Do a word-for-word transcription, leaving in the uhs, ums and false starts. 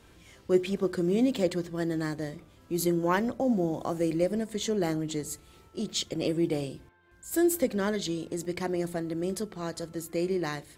where people communicate with one another using one or more of the eleven official languages each and every day. Since technology is becoming a fundamental part of this daily life,